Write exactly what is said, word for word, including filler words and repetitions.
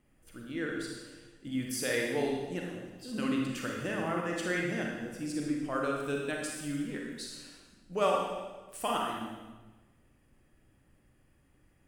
three years, you'd say, well, you know, there's no need to trade him. Why would they trade him? He's going to be part of the next few years. Well, fine.